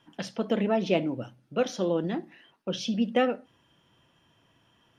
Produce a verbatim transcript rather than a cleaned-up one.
Es pot arribar a Gènova, Barcelona o Civita